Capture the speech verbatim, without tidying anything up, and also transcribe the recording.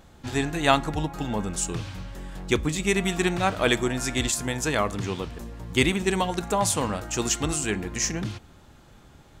Üzerinde yankı bulup bulmadığını sorun. Yapıcı geri bildirimler alegorinizi geliştirmenize yardımcı olabilir. Geri bildirim aldıktan sonra çalışmanız üzerine düşünün